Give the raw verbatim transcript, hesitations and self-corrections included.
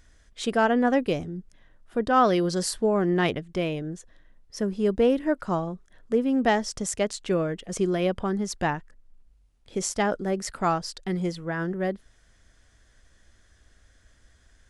She got another game, for Dolly was a sworn knight of dames, so he obeyed her call, leaving Bess to sketch George as he lay upon his back, his stout legs crossed and his round red